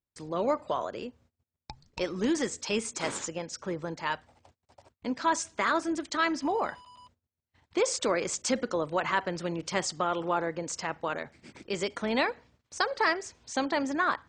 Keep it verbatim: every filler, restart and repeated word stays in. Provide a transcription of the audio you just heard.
lower quality, it loses taste tests against Cleveland Tap, and costs thousands of times more. This story is typical of what happens when you test bottled water against tap water. Is it cleaner? Sometimes, sometimes not.